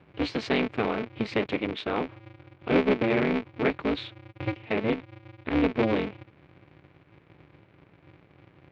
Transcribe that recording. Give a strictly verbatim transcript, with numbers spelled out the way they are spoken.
Just the same fellow, he said to himself. Overbearing, reckless, pig-headed, and a bully.